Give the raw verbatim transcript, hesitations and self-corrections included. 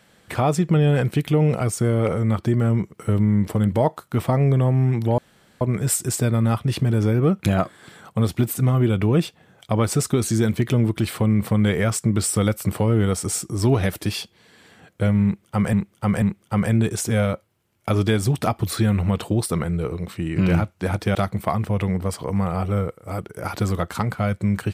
K sieht man ja eine Entwicklung, als er, nachdem er ähm, von den Borg gefangen genommen worden ist, ist er danach nicht mehr derselbe. Ja. Und das blitzt immer wieder durch. Aber bei Sisko ist diese Entwicklung wirklich von, von der ersten bis zur letzten Folge, das ist so heftig. Ähm, am, am, am Ende ist er, also der sucht ab und zu ja nochmal Trost am Ende irgendwie. Mhm. Der hat, der hat ja starke Verantwortung und was auch immer. Alle, hat, hat er sogar Krankheiten, kriegt